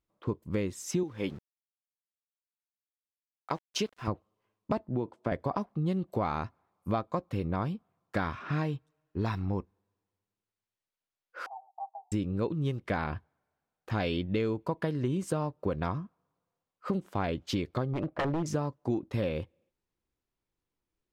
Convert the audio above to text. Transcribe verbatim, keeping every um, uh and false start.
thuộc về siêu hình. Óc triết học bắt buộc phải có óc nhân quả, và có thể nói cả hai là một. Không có gì ngẫu nhiên cả, thảy đều có cái lý do của nó. Không phải chỉ có những cái lý do cụ thể.